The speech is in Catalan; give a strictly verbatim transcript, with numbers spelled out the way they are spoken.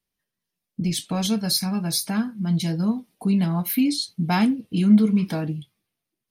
Disposa de sala d'estar, menjador, cuina office, bany i un dormitori.